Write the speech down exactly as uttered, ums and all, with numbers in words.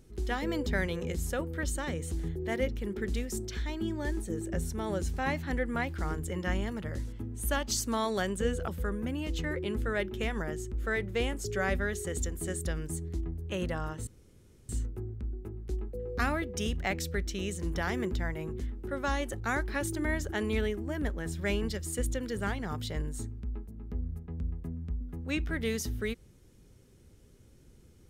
Diamond turning is so precise that it can produce tiny lenses as small as five hundred microns in diameter. Such small lenses offer miniature infrared cameras for advanced driver assistance systems, A D A S. Our deep expertise in diamond turning provides our customers a nearly limitless range of system design options. We produce free